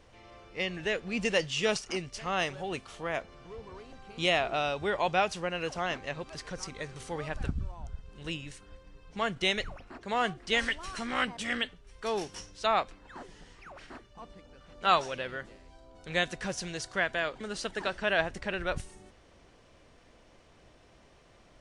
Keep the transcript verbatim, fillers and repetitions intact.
And that we did that just in time. Holy crap. Yeah, uh, we're about to run out of time. I hope this cutscene ends before we have to leave. Come on, damn it. Come on, damn it. Come on, damn it. Go. Stop. Oh, whatever. I'm gonna have to cut some of this crap out. Some of the stuff that got cut out, I have to cut out about...